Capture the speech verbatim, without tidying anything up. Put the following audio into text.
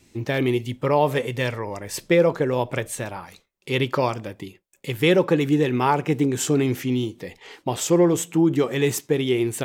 in termini di prove ed errore. Spero che lo apprezzerai. E ricordati, è vero che le vie del marketing sono infinite, ma solo lo studio e l'esperienza